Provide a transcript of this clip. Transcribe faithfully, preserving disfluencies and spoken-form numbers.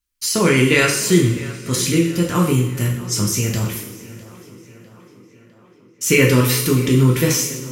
Sorglös syn på slutet av vintern som Sedolf. Sedolf stod i nordväst